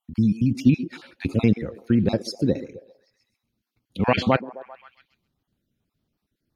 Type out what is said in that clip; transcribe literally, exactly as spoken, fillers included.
B E T to claim your free bets today. All right,